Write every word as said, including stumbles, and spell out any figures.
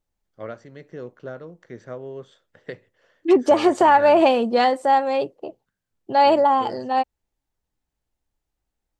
Ahora sí me quedó claro que esa voz, esa Ya voz engaña. sabes, ya sabes que no es la, Entonces, no es